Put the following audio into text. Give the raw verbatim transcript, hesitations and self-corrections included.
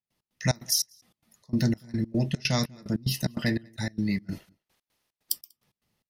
Platz, konnte nach einem Motorschaden aber nicht am Rennen teilnehmen.